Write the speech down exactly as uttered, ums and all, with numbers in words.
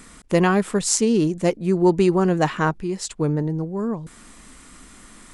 then I foresee that you will be one of the happiest women in the world.